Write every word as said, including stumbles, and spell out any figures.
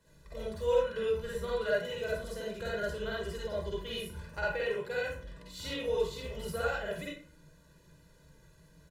Contrôle, le président de la délégation syndicale nationale de cette entreprise, appel local, Shiro Shibusa, invite